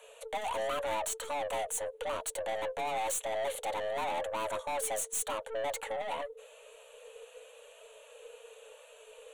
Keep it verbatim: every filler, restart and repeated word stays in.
Spear-and-laddered toll gates of blood to be laboriously lifted and lowered while the horses stop mid-career.